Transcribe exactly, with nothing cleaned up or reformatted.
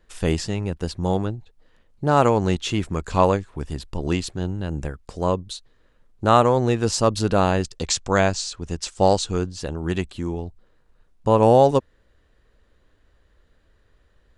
facing at this moment not only Chief McCulloch with his policemen and their clubs, not only the subsidized Express with its falsehoods and ridicule, but all the